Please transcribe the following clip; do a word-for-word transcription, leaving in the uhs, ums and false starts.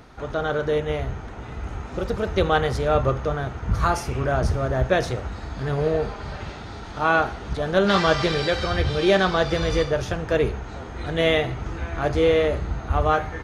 પોતાના હૃદયને કૃતકૃત્ય માને છે એવા ભક્તોને ખાસ રૂડા આશીર્વાદ આપ્યા છે. અને હું આ ચેનલના માધ્યમે, ઇલેક્ટ્રોનિક મીડિયાના માધ્યમે જે દર્શન કરી અને આજે આ વાત